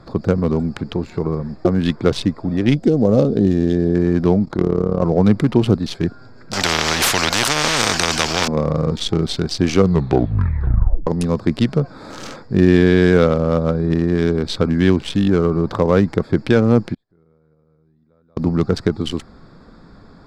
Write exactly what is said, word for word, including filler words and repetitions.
thème donc plutôt sur le, la musique classique ou lyrique, voilà, et donc euh, alors on est plutôt satisfait. Euh, il faut le dire, d'avoir euh, ce, ces, ces jeunes bon, parmi notre équipe, et, euh, et saluer aussi euh, le travail qu'a fait Pierre, puisqu'il a la double casquette sociale.